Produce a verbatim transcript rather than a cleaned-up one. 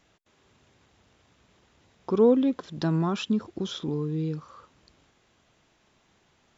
кролик в домашних условиях